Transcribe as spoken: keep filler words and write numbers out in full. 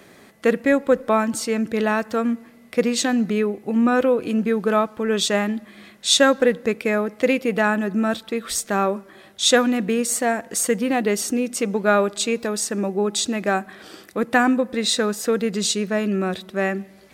trpel pod Poncijem Pilatom, križan bil, umrl in bil v grob položen, šel pred pekel, tretji dan od mrtvih vstal, šel v nebesa, sedi na desnici Boga Očeta Vsemogočnega, od tam bo prišel soditi žive in mrtve.